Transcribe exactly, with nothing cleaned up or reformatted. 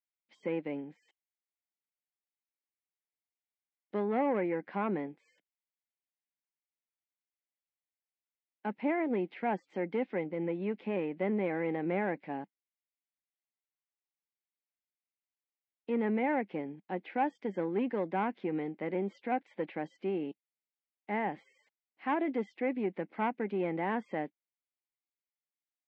savings. Below are your comments. Apparently trusts are different in the U K than they are in America. In American, a trust is a legal document that instructs the trustee s. how to distribute the property and assets